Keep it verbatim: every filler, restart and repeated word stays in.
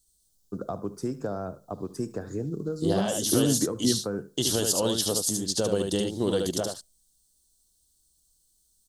und Apotheker, Apothekerin oder so. Ja, ich weiß, auf jeden ich, Fall, ich weiß auch nicht, was die sich dabei denken oder gedacht